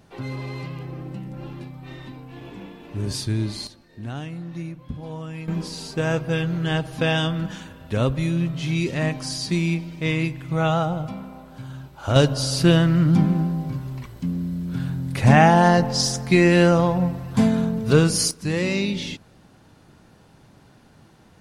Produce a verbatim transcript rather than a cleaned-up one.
This is ninety point seven F M W G X C Acra, Hudson, Catskill, the station.